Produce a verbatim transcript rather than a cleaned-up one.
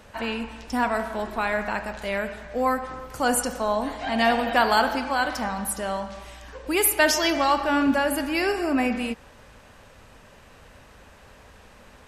Happy to have our full choir back up there, or close to full. I know we've got a lot of people out of town still. We especially welcome those of you who may be